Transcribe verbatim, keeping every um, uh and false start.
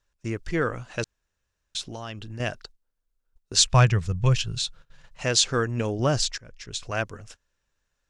The Epeira has a limed net. The spider of the bushes has her no less treacherous labyrinth.